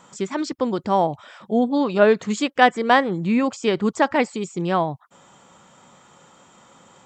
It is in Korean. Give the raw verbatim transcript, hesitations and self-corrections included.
시 삼십 분부터 오후 열두 시까지만 뉴욕시에 도착할 수 있으며